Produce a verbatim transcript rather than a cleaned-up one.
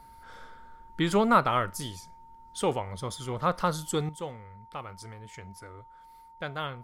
比如说纳达尔自己受访的时候是说他他是尊重大阪直美的选择，但当然